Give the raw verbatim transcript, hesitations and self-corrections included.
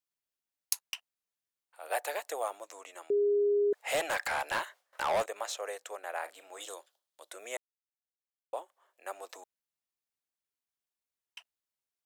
Gatagati wa muthuri na hena kana na othe macoretwo na rangi muiro. Mutumia na muthuri